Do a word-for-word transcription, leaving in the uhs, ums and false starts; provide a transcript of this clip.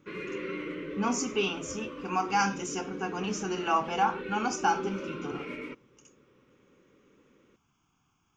Non si pensi che Morgante sia protagonista dell'opera nonostante il titolo.